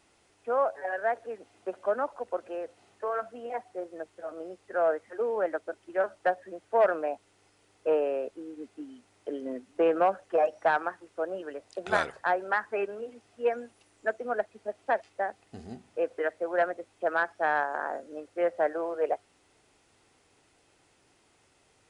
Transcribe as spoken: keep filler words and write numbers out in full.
Yo la verdad que desconozco porque todos los días el, nuestro ministro de Salud, el doctor Quiroz, da su informe eh, y, y el, vemos que hay camas disponibles. Es claro. más, hay más de mil cien, no tengo la cifra exacta, uh-huh. eh, pero seguramente si llamas al Ministerio de Salud de la